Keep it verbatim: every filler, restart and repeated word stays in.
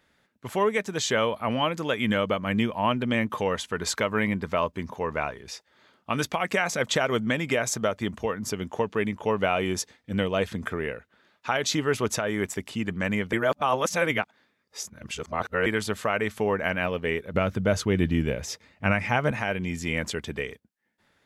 Before we get to the show, I wanted to let you know about my new on-demand course for discovering and developing core values. On this podcast, I've chatted with many guests about the importance of incorporating core values in their life and career. High achievers will tell you it's the key to many of the leaders of Friday Forward and Elevate about the best way to do this, and I haven't had an easy answer to date.